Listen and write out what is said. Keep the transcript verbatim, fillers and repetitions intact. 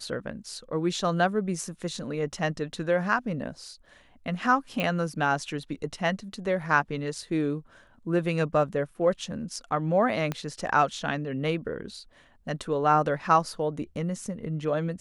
servants, or we shall never be sufficiently attentive to their happiness. And how can those masters be attentive to their happiness who, living above their fortunes, are more anxious to outshine their neighbors than to allow their household the innocent enjoyments